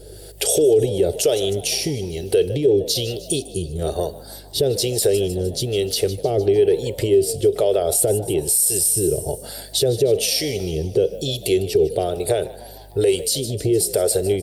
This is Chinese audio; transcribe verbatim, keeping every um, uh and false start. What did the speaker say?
获利啊，赚赢去年的六金一银啊哈。像金城银呢，今年前八个月的 E P S 就高达 三点四四 了哈，相较去年的 一点九八， 你看累计 E P S 达成率